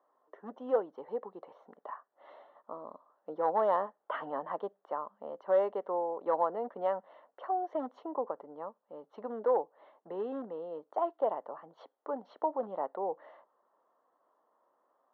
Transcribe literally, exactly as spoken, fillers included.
드디어 이제 회복이 됐습니다. 어, 영어야 당연하겠죠. 예, 저에게도 영어는 그냥 평생 친구거든요. 예, 지금도 매일매일 짧게라도 한 십 분, 십오 분이라도